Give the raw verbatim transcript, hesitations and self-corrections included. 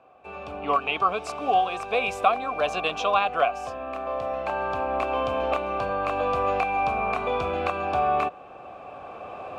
Your neighborhood school is based on your residential address.